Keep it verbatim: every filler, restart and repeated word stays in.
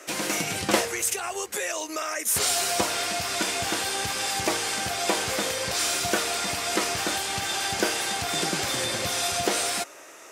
Every scar will build my throne.